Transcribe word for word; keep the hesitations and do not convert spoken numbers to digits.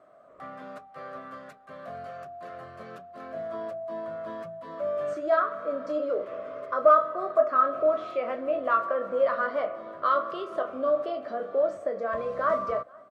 सियाह interior अब आपको पठानकोट शहर में लाकर दे रहा है आपके सपनों के घर को सजाने का जगह।